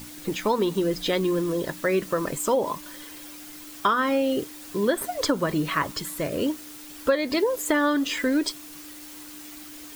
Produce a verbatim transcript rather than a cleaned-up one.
control me. He was genuinely afraid for my soul. I listened to what he had to say, but it didn't sound true to